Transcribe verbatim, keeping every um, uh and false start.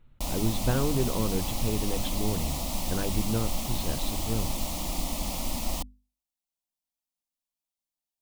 I was bound in honor to pay the next morning, and I did not possess a bill.